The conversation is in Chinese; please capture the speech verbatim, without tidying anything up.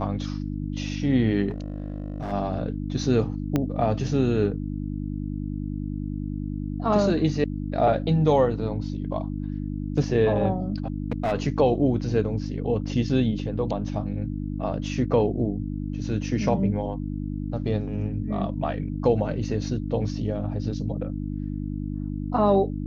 方去啊、呃，就是户啊、呃，就是就是一些呃 indoor 的东西吧，这些啊、哦呃、去购物这些东西，我其实以前都蛮常啊、呃、去购物，就是去 shopping mall、嗯、那边啊、呃、买购买一些是东西啊还是什么的。呃